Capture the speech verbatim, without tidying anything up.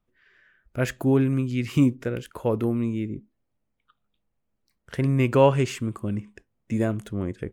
براش گل میگیرید، براش کادو میگیرید، خیلی نگاهش میکنید. دیدم تو محیط